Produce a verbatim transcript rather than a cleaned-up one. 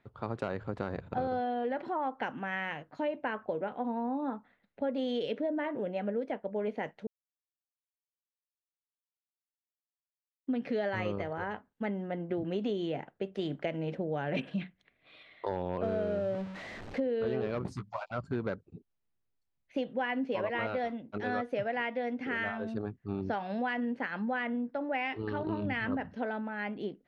เข้าใจเข้าใจเอเอออแล้วพอกลับมาค่อยปรากฏว่าอ๋อพอดีไอ้เพื่อนบ้านอุ่นเนี่ยมันรู้จักกับบริษัททัวร์มันคืออะไรเอแต่ว่าอมันมันดูไม่ดีอ่ะไปจีบกันในทัวร์อะไรเงี้ยอ๋อเอออคือแล้วยังไงก็สิบวันก็คือแบบสิบวันเสียเวลาทรมาเดินนเออเลยแบบเสียเวลาเดินเสียเวทางลาเลยใช่ไหมอืมสองวันสามวันต้องแวะอืมเข้าห้องอืมครับน้ำแบบทรมานอีก